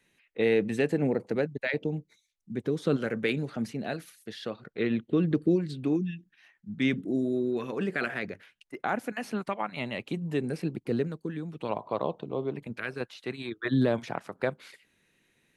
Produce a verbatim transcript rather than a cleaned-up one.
آه، بالذات ان المرتبات بتاعتهم بتوصل ل أربعين و50 الف في الشهر. الكولد كولز دول بيبقوا، هقول لك على حاجه، عارف الناس اللي طبعا يعني اكيد الناس اللي بتكلمنا كل يوم بتوع العقارات، اللي هو بيقول لك انت عايزه تشتري فيلا مش عارفه بكام.